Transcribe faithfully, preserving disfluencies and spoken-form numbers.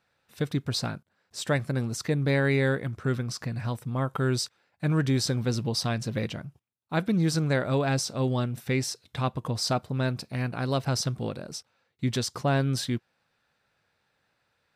fifty percent, strengthening the skin barrier, improving skin health markers, and reducing visible signs of aging. I've been using their O S zero one face topical supplement, and I love how simple it is. You just cleanse, you